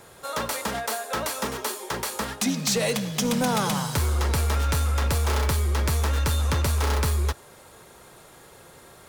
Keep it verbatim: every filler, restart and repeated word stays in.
D J Tuna.